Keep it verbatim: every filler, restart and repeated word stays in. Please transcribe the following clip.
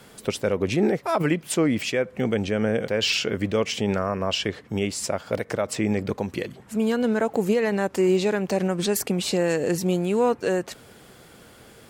sto czterogodzinnych, a w lipcu i w sierpniu będziemy też widoczni na naszych miejscach rekreacyjnych do kąpieli. W minionym roku wiele nad Jeziorem Tarnobrzeskim się zmieniło.